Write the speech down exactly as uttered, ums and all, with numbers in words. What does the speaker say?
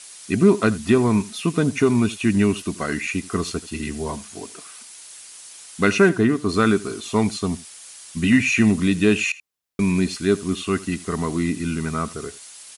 и был отделан с утонченностью, не уступающей красоте его обводов. Большая каюта, залитая солнцем, бьющим в глядящий след высокие кормовые иллюминаторы,